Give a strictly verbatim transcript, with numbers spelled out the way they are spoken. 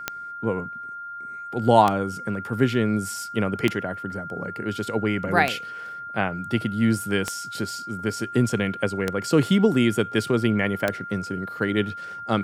uh, laws and like provisions, you know, the Patriot Act, for example, like it was just a way by right. which um, they could use this just this incident as a way of like. So he believes that this was a manufactured incident created um,